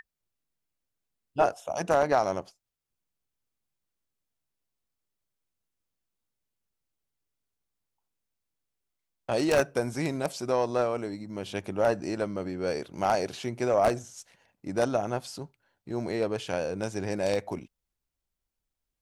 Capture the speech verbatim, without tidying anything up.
لا ساعتها هاجي على نفسي. هي التنزيه النفسي ده والله هو اللي بيجيب مشاكل. الواحد ايه لما بيبقى قر- معاه قرشين كده وعايز يدلع نفسه، يوم ايه يا باشا نازل هنا ياكل.